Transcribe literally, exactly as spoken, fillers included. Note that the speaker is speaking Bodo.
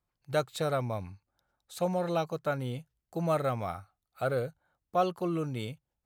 द्राक्षारामम, समरलाकोटानि कुमाररामा आरो पालकोल्लूनि